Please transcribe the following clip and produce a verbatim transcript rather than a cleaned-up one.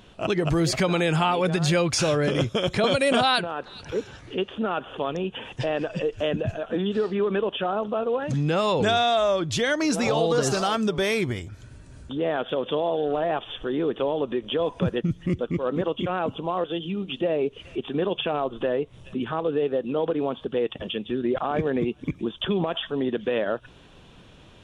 Look at Bruce coming in hot with the jokes already. Coming in hot. It's not, it, it's not funny. And and uh, are either of you a middle child, by the way? No. No. Jeremy's the, the oldest, oldest, and I'm the baby. Yeah, so it's all laughs for you. It's all a big joke. But it, but for a middle child, tomorrow's a huge day. It's a middle child's day, the holiday that nobody wants to pay attention to. The irony was too much for me to bear.